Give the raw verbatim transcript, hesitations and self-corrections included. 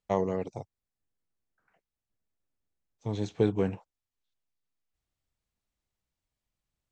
la verdad. Entonces, pues bueno.